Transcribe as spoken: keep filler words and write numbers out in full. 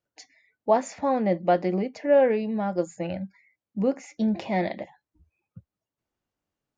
was founded by the literary magazine Books in Canada.